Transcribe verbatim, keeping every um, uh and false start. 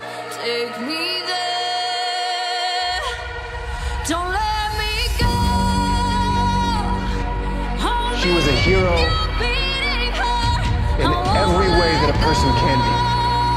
Take me there. Don't let me go. Hold she was a hero in every way that a person can be.